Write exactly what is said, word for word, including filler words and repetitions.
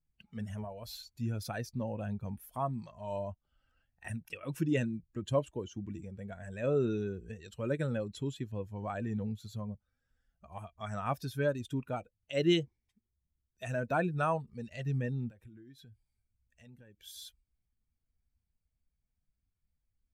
men han var også de her seksten år, da han kom frem, og han, det var jo ikke, fordi han blev topscorer i Superligaen dengang. Han lavede, jeg tror heller ikke, han lavede tocifret for Vejle i nogle sæsoner, og, og han har haft det svært i Stuttgart. Er det, han er jo et dejligt navn, men er det manden, der kan løse angrebs